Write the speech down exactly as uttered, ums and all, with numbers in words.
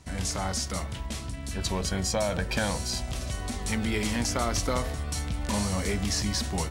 Inside stuff. It's what's inside that counts. N B A Inside Stuff, only on A B C Sports.